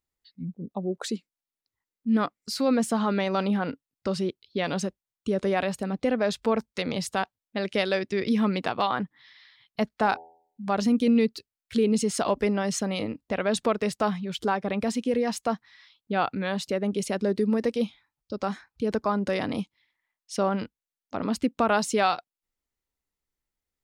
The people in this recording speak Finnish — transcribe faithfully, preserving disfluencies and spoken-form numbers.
niin kuin avuksi? No Suomessahan meillä on ihan tosi hieno se tietojärjestelmä Terveysportti, mistä melkein löytyy ihan mitä vaan. Että varsinkin nyt kliinisissä opinnoissa niin Terveysportista, just lääkärin käsikirjasta ja myös tietenkin sieltä löytyy muitakin tota, tietokantoja, niin se on varmasti paras ja